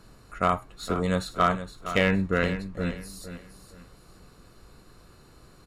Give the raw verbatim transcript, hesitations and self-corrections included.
Kraft, Selena Scott, Karen Burns, and